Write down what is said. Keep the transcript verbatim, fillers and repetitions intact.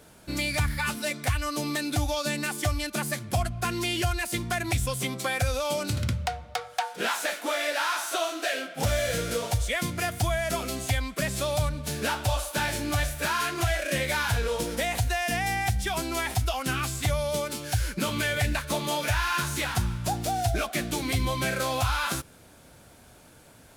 Migajas de canon, un mendrugo de nación, mientras se exportan millones sin permiso, sin perdón. Las escuelas son del pueblo, siempre fueron, siempre son. La posta es nuestra, no es regalo, es derecho, no es donación. No me vendas como gracia lo que tú mismo me robas.